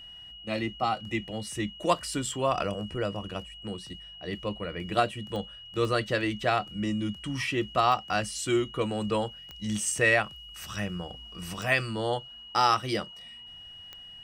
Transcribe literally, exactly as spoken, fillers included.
N'allez pas dépenser quoi que ce soit. Alors on peut l'avoir gratuitement aussi. À l'époque on l'avait gratuitement dans un K V K. Mais ne touchez pas à ce commandant. Il sert vraiment, vraiment à rien.